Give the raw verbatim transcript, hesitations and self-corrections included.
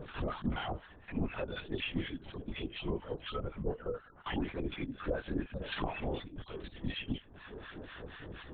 fluff mouth and other issues with the issue of I think the president has almost